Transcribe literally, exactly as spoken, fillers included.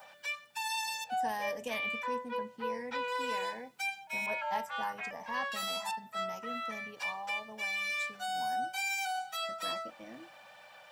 Because, again, if it creates from here to here, then what x value did that happen? It happened from negative infinity all the way to one. So bracket in.